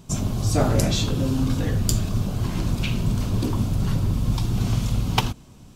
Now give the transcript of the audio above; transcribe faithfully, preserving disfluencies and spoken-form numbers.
Sorry, I should have been over there.